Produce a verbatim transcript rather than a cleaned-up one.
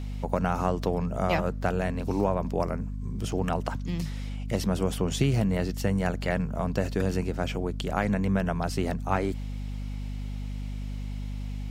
kokonaan haltuun äh, tälleen niin kuin luovan puolen suunnalta. Mm. Ensin mä suostuin siihen ja sitten sen jälkeen on tehty Helsinki Fashion Weekia aina nimenomaan siihen aikaan.